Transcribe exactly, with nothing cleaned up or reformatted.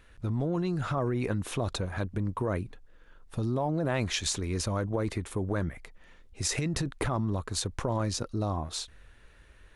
The morning hurry and flutter had been great, for long and anxiously as I had waited for Wemmick, his hint had come like a surprise at last.